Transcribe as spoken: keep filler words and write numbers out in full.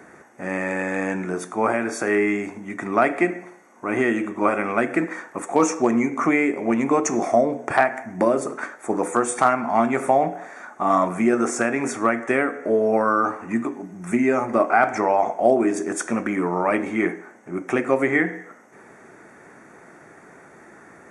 And let's go ahead and say you can like it. Right here, you can go ahead and like it. Of course, when you create, when you go to Home Pack Buzz for the first time on your phone, uh, via the settings right there, or you go via the app drawer, always it's gonna be right here. If we click over here,